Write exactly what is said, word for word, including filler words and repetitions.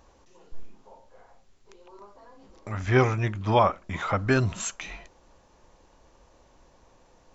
верник два и хабенский.